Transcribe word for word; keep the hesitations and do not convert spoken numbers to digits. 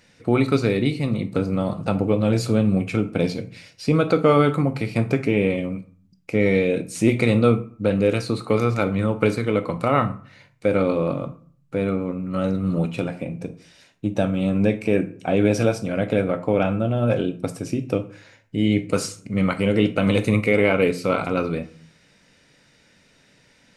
Públicos se dirigen y pues no, tampoco no le suben mucho el precio. Sí me ha tocado ver como que gente que, que sigue queriendo vender sus cosas al mismo precio que lo compraron, pero, pero no es mucho la gente. Y también de que hay veces la señora que les va cobrando, ¿no? Del puestecito y pues me imagino que también le tienen que agregar eso a, a las ventas.